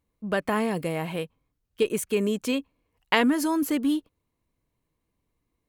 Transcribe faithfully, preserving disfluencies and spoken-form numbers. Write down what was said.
بتایا گیا ہے کہ اس کے نیچے ایمیزون سے بھی